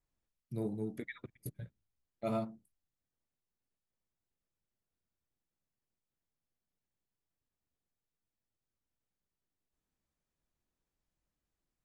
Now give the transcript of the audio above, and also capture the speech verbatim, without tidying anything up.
No, no Pequeno Príncipe, né? Aham.